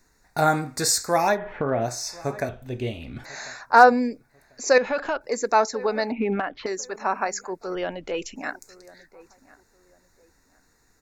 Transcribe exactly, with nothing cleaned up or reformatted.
Um, describe for us Hookup the game. Um, so Hookup is about a woman who matches with her high school bully on a dating app.